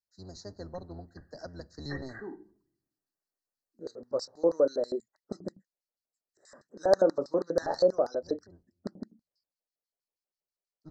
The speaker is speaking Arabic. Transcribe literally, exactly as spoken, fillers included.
في مشاكل برضو ممكن تقابلك في اليونان. الباسبور ولا ايه؟ لا، انا الباسبور بتاعي حلو على فكرة.